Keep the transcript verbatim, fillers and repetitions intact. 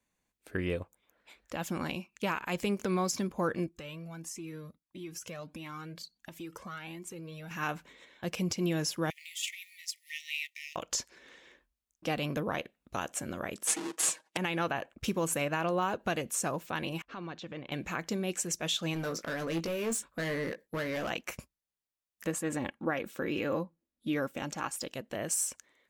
for you? Definitely. Yeah. I think the most important thing once you, you've scaled beyond a few clients and you have a continuous revenue stream is really about getting the right butts in the right seats. And I know that people say that a lot, but it's so funny how much of an impact it makes, especially in those early days where, where you're like, this isn't right for you. You're fantastic at this.